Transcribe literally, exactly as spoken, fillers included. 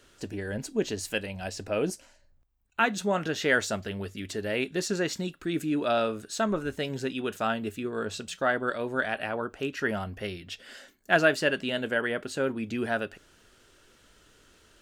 appearance, which is fitting, I suppose. I just wanted to share something with you today. This is a sneak preview of some of the things that you would find if you were a subscriber over at our Patreon page. As I've said at the end of every episode, we do have a